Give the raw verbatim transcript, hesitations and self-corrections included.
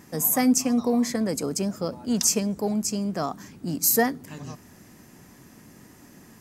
三千公升的酒精和一千公斤的乙酸。